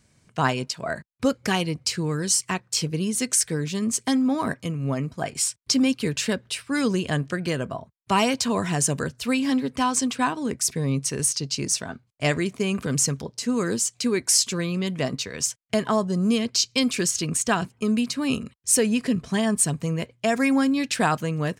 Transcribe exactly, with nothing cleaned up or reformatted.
Viator. Book guided tours, activities, excursions, and more in one place to make your trip truly unforgettable. Viator has over three hundred thousand travel experiences to choose from. Everything from simple tours to extreme adventures and all the niche, interesting stuff in between. So you can plan something that everyone you're traveling with